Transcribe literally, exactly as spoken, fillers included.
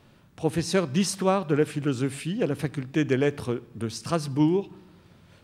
professeur d'histoire de la philosophie à la faculté des lettres de Strasbourg,